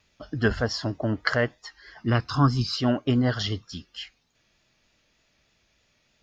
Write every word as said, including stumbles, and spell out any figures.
de façon concrète la transition énergétique.